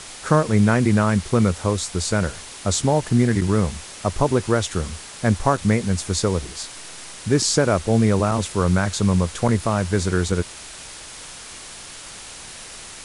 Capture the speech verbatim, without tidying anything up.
Currently ninety-nine Plymouth hosts the center, a small community room, a public restroom, and park maintenance facilities. This setup only allows for a maximum of twenty-five visitors at a